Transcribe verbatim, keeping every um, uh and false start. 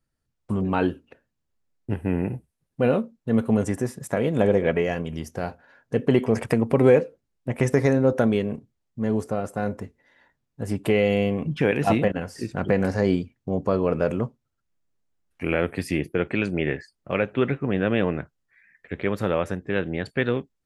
con un mal. Ujú. Bueno, ya me convenciste, está bien, la agregaré a mi lista de películas que tengo por ver, ya que este género también me gusta bastante. Así que Chévere, sí. apenas, Es- apenas ahí, como para guardarlo. Claro que sí, espero que los mires. Ahora tú recomiéndame una. Creo que hemos hablado bastante de las mías, pero